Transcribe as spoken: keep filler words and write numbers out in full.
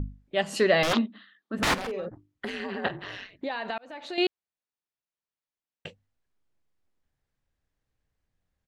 yesterday with my yeah, that was actually